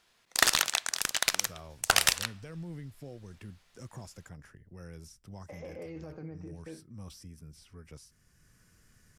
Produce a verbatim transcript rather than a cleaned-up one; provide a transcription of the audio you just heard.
So they're, they're moving forward to across the country, whereas The Walking Dead, like, most, most seasons were just